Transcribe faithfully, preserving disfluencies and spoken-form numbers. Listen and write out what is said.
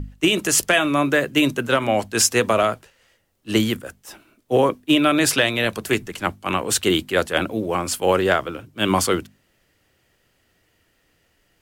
Det är inte spännande, det är inte dramatiskt, det är bara livet. Och innan ni slänger er på Twitterknapparna och skriker att jag är en oansvarig jävel med en massa ut